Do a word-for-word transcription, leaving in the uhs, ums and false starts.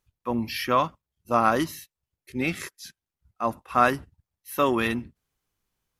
bownsio, daeth, cnicht, alpau, thywyn,